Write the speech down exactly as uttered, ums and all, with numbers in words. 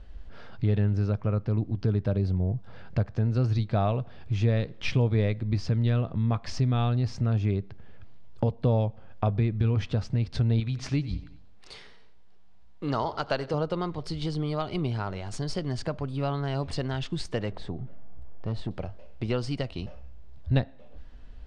jeden ze zakladatelů utilitarismu, tak ten zas říkal, že člověk by se měl maximálně snažit o to, aby bylo šťastných co nejvíc lidí. No a tady tohle to mám pocit, že zmiňoval i Mihály. Já jsem se dneska podíval na jeho přednášku z TEDxu. To je super. Viděl jsi ji taky? Ne.